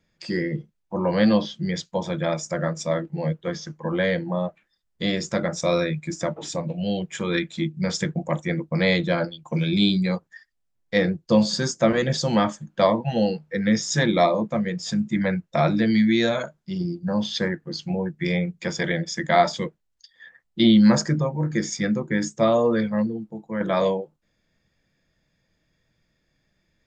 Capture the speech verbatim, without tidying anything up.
que por lo menos mi esposa ya está cansada como de todo este problema, eh, está cansada de que esté apostando mucho, de que no esté compartiendo con ella ni con el niño. Entonces también eso me ha afectado como en ese lado también sentimental de mi vida y no sé pues muy bien qué hacer en ese caso. Y más que todo porque siento que he estado dejando un poco de lado